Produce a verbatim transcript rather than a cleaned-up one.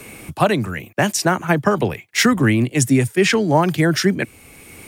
Putting green. That's not hyperbole. TruGreen is the official lawn care treatment